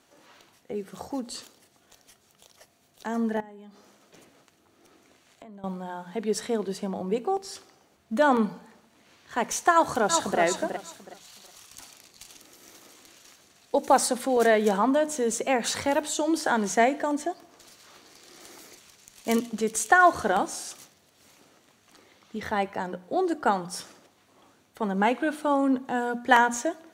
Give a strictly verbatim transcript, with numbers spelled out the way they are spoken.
even goed aandraaien. En dan uh, heb je het geheel dus helemaal omwikkeld. Dan ga ik staalgras, staalgras gebruiken. gebruiken. Oppassen voor uh, je handen. Het is erg scherp soms aan de zijkanten. En dit staalgras, die ga ik aan de onderkant van de microfoon uh, plaatsen.